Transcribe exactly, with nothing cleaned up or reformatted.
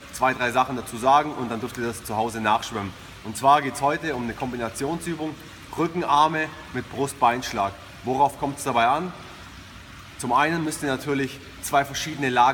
zwei, drei Sachen dazu sagen und dann dürft ihr das zu Hause nachschwimmen. Und zwar geht es heute um eine Kombinationsübung, Rückenarme mit Brust-Beinschlag. Worauf kommt es dabei an? Zum einen müsst ihr natürlich zwei verschiedene Lagen